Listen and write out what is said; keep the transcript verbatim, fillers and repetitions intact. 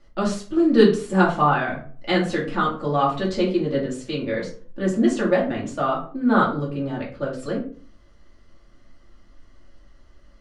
"A splendid sapphire," answered Count Galofta, taking it in his fingers, but as Mister Redmain saw, not looking at it closely.